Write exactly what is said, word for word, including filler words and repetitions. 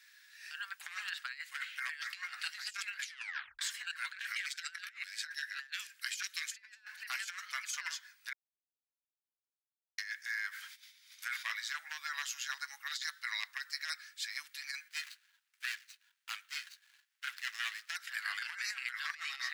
No me pongo las paredes. Pero, pero, pero, entonces això no és la democràcia. Això, doncs, això tan sols verbaliseu-lo de la socialdemocràcia, però a la pràctica seguiu tenint tics, pets, antics, perquè en realitat en Alemanya, perdona,